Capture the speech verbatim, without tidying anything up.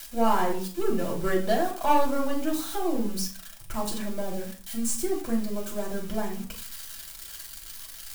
Why, you know, Brenda, Oliver Wendell Holmes, prompted her mother, and still Brenda looked rather blank.